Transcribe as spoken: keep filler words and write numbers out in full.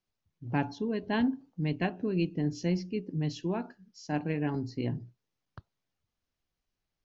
Batzuetan metatu egiten zaizkit mezuak sarrera-ontzian.